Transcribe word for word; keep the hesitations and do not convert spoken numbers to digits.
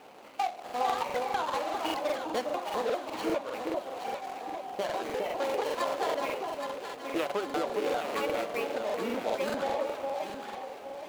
Yeah, put it, put it out.